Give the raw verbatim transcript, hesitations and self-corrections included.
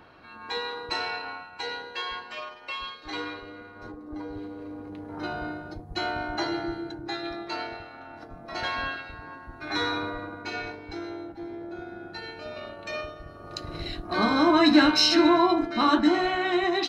А якщо впадеш